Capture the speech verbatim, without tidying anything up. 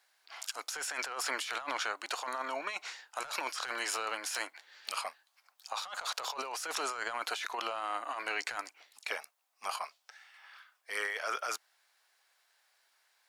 על בסיס האינטרסים שלנו, של הביטחון הלאומי, אנחנו צריכים להיזהר עם סין. נכון. אחר כך אתה יכול להוסיף לזה גם את השיקול האמריקני. כן, נכון. אז, אז